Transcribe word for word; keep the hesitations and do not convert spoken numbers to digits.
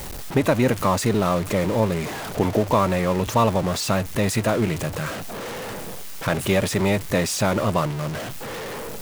Mitä virkaa sillä oikein oli, kun kukaan ei ollut valvomassa, ettei sitä ylitetä? Hän kiersi mietteissään avannon.